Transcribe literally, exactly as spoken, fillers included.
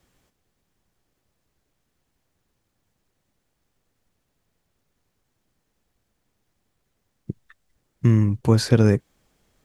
Mm, puede ser de